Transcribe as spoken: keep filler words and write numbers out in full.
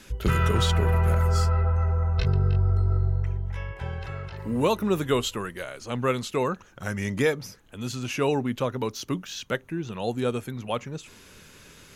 to the Ghost Story Guys. Welcome to the Ghost Story Guys. I'm Brennan Storr. I'm Ian Gibbs. And this is a show where we talk about spooks, specters, and all the other things watching us.